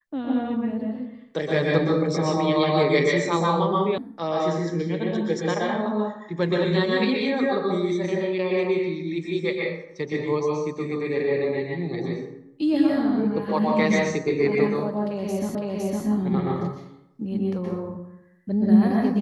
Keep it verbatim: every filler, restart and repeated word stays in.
Oh, bener. Tergantung bersama penyanyi ya, guys, si Salma yang, eee, sisi sebelumnya kan juga sekarang malah dibanding nyanyi dia lebih sering kayak di T V kayak jadi host gitu-gitu daripada nyanyi nggak sih? Iya, heeh, Ke podcast gitu-gitu. podcast, podcast, heeh, Heeh. gitu. Benar, jadi